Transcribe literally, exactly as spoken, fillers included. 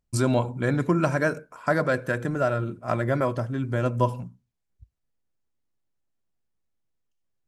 أنظمة، لأن كل حاجة حاجة بقت تعتمد على ال- على جمع وتحليل بيانات ضخمة.